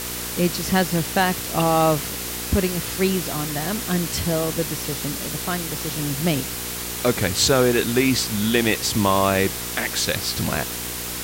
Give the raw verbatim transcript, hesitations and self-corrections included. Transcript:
It just has the effect of putting a freeze on them until the decision, the final decision is made. Okay, so it at least limits my access to my